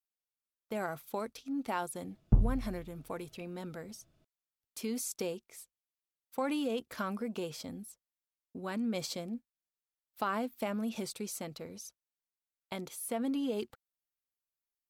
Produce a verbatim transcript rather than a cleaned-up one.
There are fourteen thousand one hundred forty-three members, two stakes, forty-eight congregations, one mission, five family history centers, and seventy-eight